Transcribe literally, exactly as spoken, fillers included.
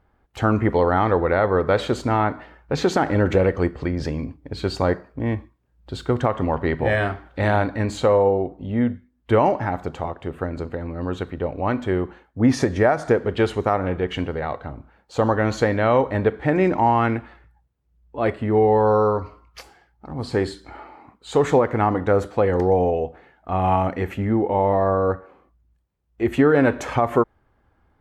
turn people around or whatever, that's just not, that's just not energetically pleasing. It's just like, eh, just go talk to more people. Yeah. And, and so you don't have to talk to friends and family members if you don't want to. We suggest it, but just without an addiction to the outcome. Some are going to say no. And depending on like your, I don't want to say social economic does play a role. Uh, if you are, if you're in a tougher